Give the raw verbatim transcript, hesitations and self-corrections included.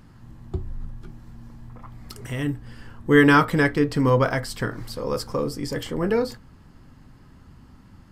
And we are now connected to MOBA Xterm. So let's close these extra windows.